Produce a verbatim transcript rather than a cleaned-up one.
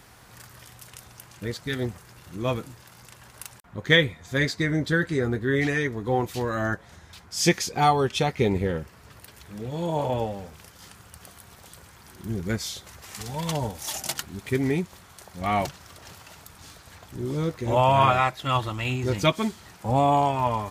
Thanksgiving. Love it. Okay, Thanksgiving turkey on the Green Egg. We're going for our six-hour check-in here. Whoa. Look at this. Whoa. You kidding me? Wow. Look at oh, that. Oh, that smells amazing. That's something? Oh.